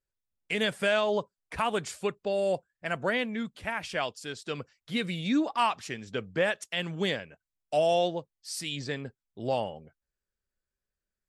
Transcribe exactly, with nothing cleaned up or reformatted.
N F L, college football, and a brand new cash-out system give you options to bet and win all season long.